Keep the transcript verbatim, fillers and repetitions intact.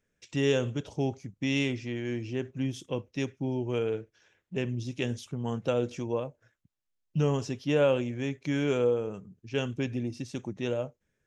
J'étais un peu trop occupé, je- j'ai plus opté pour euh, les musiques instrumentales, tu vois. Non, ce qui est arrivé que euh, j'ai un peu délaissé ce côté-là.